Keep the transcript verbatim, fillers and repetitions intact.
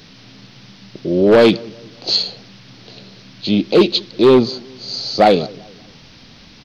Wait. G H is silent.